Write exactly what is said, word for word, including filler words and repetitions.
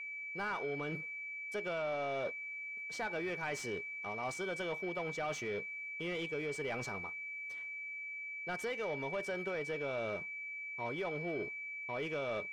那我们这个下个月开始啊，老师的这个互动教学，因为一个月是两场嘛，那这个我们会针对这个哦用户哦一个